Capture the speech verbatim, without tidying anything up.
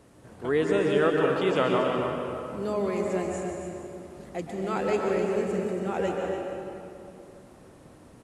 Raisins, your cookies or not? No raisins. I do not like raisins and do not like